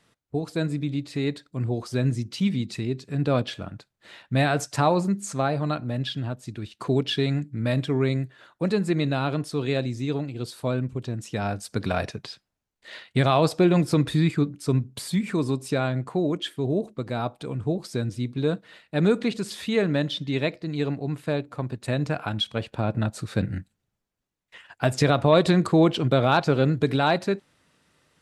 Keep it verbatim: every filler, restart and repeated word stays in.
Hochsensibilität und Hochsensitivität in Deutschland. Mehr als eintausendzweihundert Menschen hat sie durch Coaching, Mentoring und in Seminaren zur Realisierung ihres vollen Potenzials begleitet. Ihre Ausbildung zum, Psycho- zum psychosozialen Coach für Hochbegabte und Hochsensible ermöglicht es vielen Menschen, direkt in ihrem Umfeld kompetente Ansprechpartner zu finden. Als Therapeutin, Coach und Beraterin begleitet